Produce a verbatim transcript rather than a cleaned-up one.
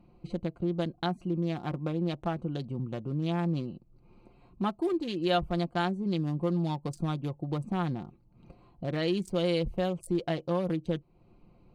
takriban asilimia arobaini ya pato la jumla duniani. Makundi ya wafanyakazi ni miongoni mwa wakosoaji wakubwa sana. Rais wa A F L C I O Richard